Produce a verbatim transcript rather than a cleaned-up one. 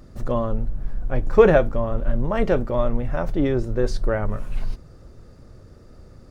gone, I could have gone, I might have gone. We have to use this grammar.